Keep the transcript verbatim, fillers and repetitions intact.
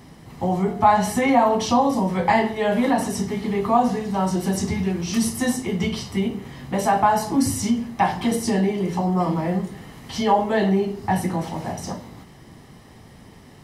On veut passer à autre chose, on veut améliorer la société québécoise, vivre dans une société de justice et d'équité, mais ça passe aussi par questionner les fondements mêmes qui ont mené à ces confrontations.